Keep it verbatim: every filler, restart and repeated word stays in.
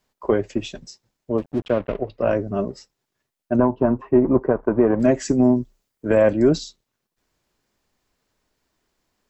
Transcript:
coefficients, which are the orthogonals. And then we can take, look at the very maximum values